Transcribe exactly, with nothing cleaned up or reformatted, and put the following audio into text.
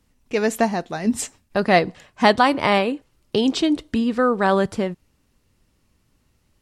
Give us the headlines. Okay. Headline A, ancient beaver relative